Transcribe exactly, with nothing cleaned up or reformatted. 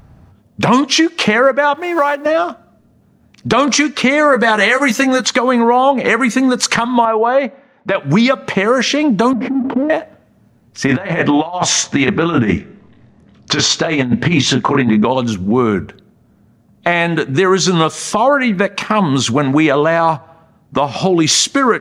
Don't you care about me right now? Don't you care about everything that's going wrong, everything that's come my way, that we are perishing? Don't you care? See, they had lost the ability to stay in peace according to God's word. And there is an authority that comes when we allow the Holy Spirit